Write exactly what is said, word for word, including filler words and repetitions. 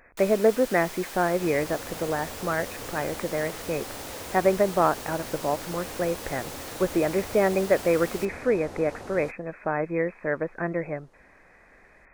They had lived with Massey five years up to the last March prior to their escape, having been bought out of the Baltimore slave pen, with the understanding that they were to be free at the expiration of five years' service under him.